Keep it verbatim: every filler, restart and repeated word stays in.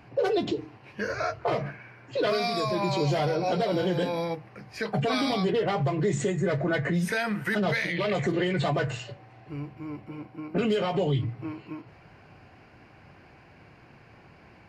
ina nake kila wani da take so jara kada da ne be akan duma me ha bangai sai jira kuna kri ana wana to brain sabati mm mm mm mm mi rabori